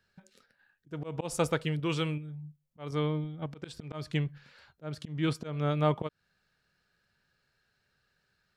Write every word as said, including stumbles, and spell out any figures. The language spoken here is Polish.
I to była bossa z takim dużym, bardzo apetycznym damskim, damskim biustem na, na okładce.